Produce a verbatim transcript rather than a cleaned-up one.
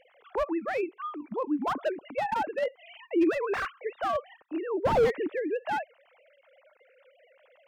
what we raise, what we want them to get out of it, and you may want to ask yourself, you know, why you're concerned with that.